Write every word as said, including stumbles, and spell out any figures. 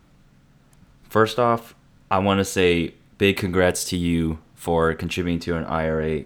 First off, I want to say big congrats to you for contributing to an I R A